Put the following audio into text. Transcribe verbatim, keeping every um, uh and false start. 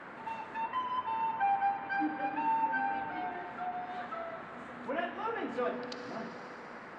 We're not moving, so it's...